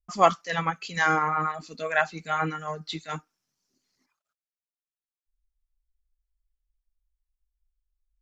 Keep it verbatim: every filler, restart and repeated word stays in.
forte la macchina fotografica analogica.